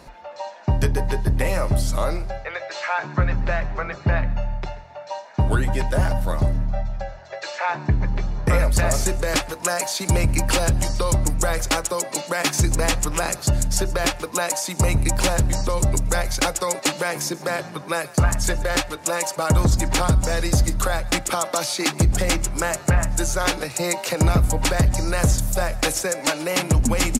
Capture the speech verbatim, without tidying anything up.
Damn, son. And if it's hot, run it back, run it back. Where you get that from? If it's hot, damn, son. Sit back, relax, she make it clap. You throw the racks, I throw the racks. Sit back, relax. Sit back, relax, she make it clap. You throw the racks, I throw the racks. Sit back, relax. Sit back, relax. Bottles get popped, baddies get cracked. We pop our shit, get paid to mac. Designer hand cannot fall back, and that's a fact. They said my name the way.